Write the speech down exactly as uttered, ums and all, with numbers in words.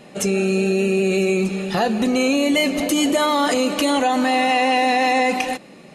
هبني لابتداء كرمك